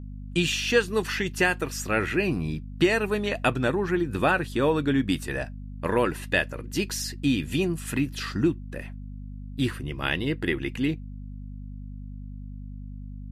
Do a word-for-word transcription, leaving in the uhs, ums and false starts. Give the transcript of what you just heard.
Исчезнувший театр сражений первыми обнаружили два археолога-любителя — Рольф Петер Дикс и Винфрид Шлютте. Их внимание привлекли